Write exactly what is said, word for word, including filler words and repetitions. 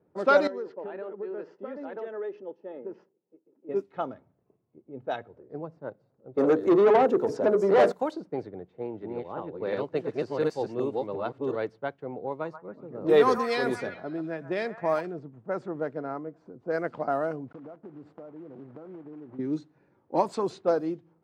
Study was, I don't do this. Study I don't, generational change this, is this, coming in faculty. In what sense? In the ideological it's sense. Yes, of course things are going to change ideologically. I don't think it's a simple move from a left to right spectrum or vice versa. No. You know the answer. I mean, Dan Klein is a professor of economics at Santa Clara who conducted the study, and it was done with interviews, also studied